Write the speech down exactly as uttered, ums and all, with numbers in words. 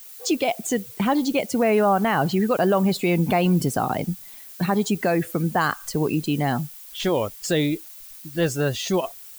How did you get to, how did you get to where you are now? So you've got a long history in game design. How did you go from that to what you do now? Sure. So there's a short